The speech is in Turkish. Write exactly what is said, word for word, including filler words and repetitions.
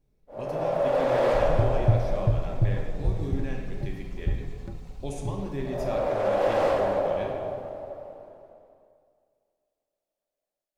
Batı'da fikirlerinden dolayı aşağılanan ve hor görülen müttefikleri, Osmanlı Devleti hakkındaki yorumları